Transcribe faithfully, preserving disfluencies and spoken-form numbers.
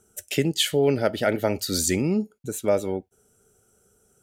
Kind schon habe ich angefangen zu singen. Das war so